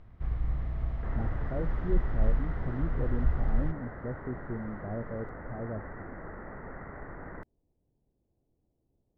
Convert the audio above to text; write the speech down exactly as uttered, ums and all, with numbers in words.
Nach zwei Spielzeiten verließ er den Verein und schloss sich den Bayreuth Tigers an.